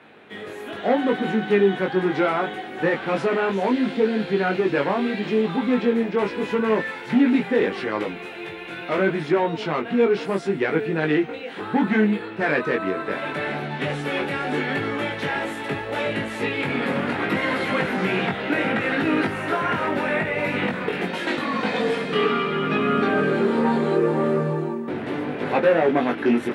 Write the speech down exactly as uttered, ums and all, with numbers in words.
on dokuz ülkenin katılacağı ve kazanan on ülkenin finalde devam edeceği bu gecenin coşkusunu birlikte yaşayalım. Eurovision şarkı yarışması yarı finali bugün T R T bir'de. Haber alma hakkınızı